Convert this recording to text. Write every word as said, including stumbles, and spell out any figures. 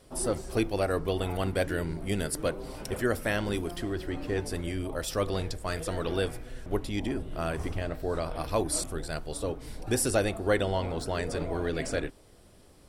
Of people that are building one-bedroom units, but if you're a family with two or three kids and you are struggling to find somewhere to live, what do you do uh, if you can't afford a, a house, for example? So this is, I think, right along those lines, and we're really excited.